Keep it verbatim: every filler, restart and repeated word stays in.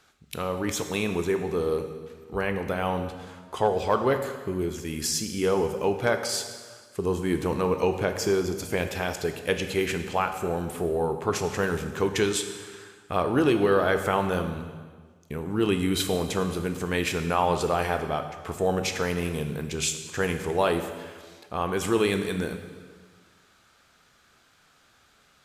uh, recently and was able to wrangle down Carl Hardwick, who is the C E O of OPEX. For those of you who don't know what OPEX is, it's a fantastic education platform for personal trainers and coaches. Uh, really where I found them, you know, really useful in terms of information and knowledge that I have about performance training and, and just training for life, um, is really in, in the